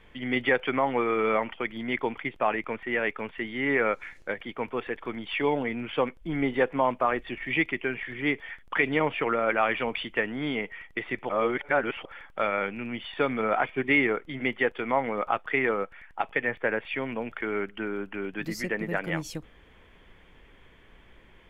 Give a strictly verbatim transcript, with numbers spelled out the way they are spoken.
immédiatement, euh, entre guillemets, comprise par les conseillères et conseillers euh, euh, qui composent cette commission. Et nous sommes immédiatement emparés de ce sujet, qui est un sujet prégnant sur la, la région Occitanie. Et, et c'est pour euh, là, le, euh, nous nous y sommes attelés euh, immédiatement euh, après, euh, après l'installation donc, euh, de, de, de début d'année dernière. Commission.